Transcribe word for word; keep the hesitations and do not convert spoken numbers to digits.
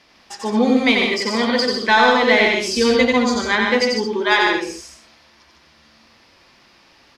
comúnmente son el resultado de la edición de consonantes guturales.